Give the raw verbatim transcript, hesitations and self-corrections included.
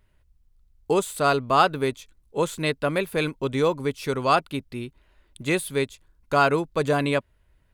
ਉਸ ਸਾਲ ਬਾਅਦ ਵਿੱਚ, ਉਸ ਨੇ ਤਮਿਲ ਫ਼ਿਲਮ ਉਦਯੋਗ ਵਿੱਚ ਸ਼ੁਰੂਆਤ ਕੀਤੀ, ਜਿਸ ਵਿੱਚ ਕਾਰੂ ਪਝਾਨੀਅੱਪ